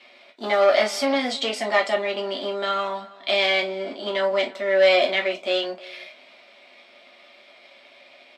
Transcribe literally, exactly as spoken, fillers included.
You know, as soon as Jason got done reading the email and, you know, went through it and everything,